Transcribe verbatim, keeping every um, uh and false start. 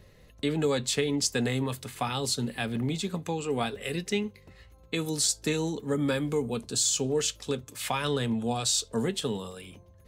Even though I changed the name of the files in Avid Media Composer while editing, it will still remember what the source clip file name was originally.